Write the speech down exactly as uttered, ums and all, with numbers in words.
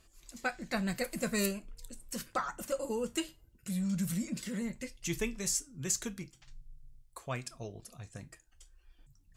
But don't get the way the part of the earth beautifully integrated. Do you think this this could be quite old? I think.